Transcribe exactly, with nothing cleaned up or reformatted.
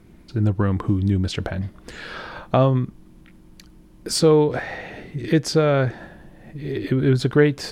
in the room who knew Mister Penn. Um, so it's uh, it, it was a great